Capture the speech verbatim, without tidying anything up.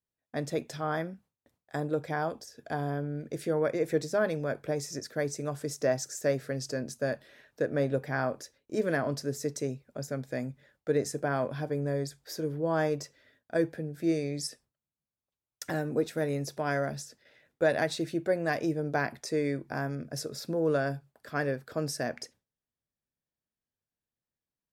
and take time and look out. Um, if you're if you're designing workplaces, it's creating office desks, say for instance, that that may look out, even out onto the city or something. But it's about having those sort of wide, open views, um, which really inspire us. But actually, if you bring that even back to um, a sort of smaller kind of concept,